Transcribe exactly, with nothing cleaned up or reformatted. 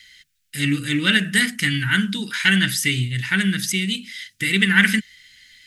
ال- الولد ده كان عنده حالة نفسية، الحالة النفسية دي تقريبا، عارف